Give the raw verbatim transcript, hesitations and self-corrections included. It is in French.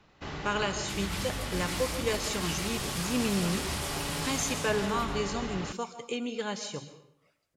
Par la suite, la population juive diminue, principalement en raison d'une forte émigration.